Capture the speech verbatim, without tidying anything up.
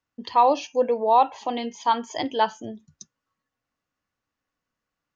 Im Tausch wurde Ward von den Suns entlassen.